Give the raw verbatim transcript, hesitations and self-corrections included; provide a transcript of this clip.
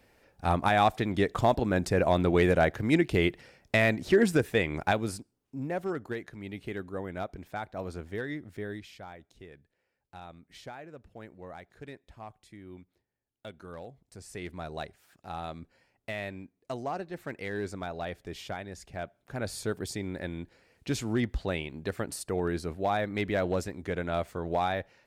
Um, I often get complimented on the way that I communicate. And here's the thing. I was never a great communicator growing up. In fact, I was a very, very shy kid. Um, shy to the point where I couldn't talk to a girl to save my life. Um, and a lot of different areas in my life, this shyness kept kind of surfacing and just replaying different stories of why maybe I wasn't good enough or why